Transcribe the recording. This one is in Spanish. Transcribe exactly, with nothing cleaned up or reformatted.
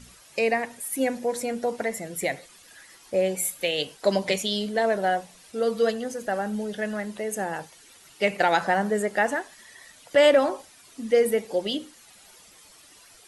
era cien por ciento presencial. Este, como que sí, la verdad, los dueños estaban muy renuentes a que trabajaran desde casa, pero desde COVID